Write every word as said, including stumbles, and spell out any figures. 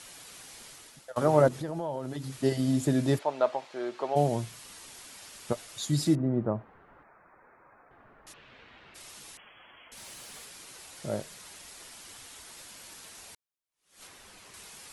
C'est vraiment la pire mort. Le mec, il, fait- il essaie de défendre n'importe comment. euh. Genre, suicide limite, hein. Ouais.